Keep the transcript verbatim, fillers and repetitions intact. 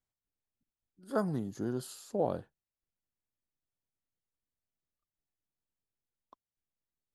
让你觉得帅。